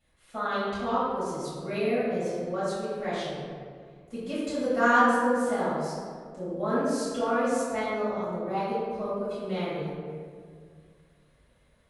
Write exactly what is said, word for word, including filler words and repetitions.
Fine talk was as rare as it was refreshing. The gift of the gods themselves, the one starry spangle on the ragged cloak of humanity.